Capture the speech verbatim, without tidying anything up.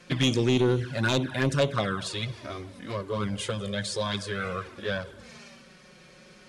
to be the leader in anti-piracy. Um, you want to go ahead and show the next slides here? Or, yeah.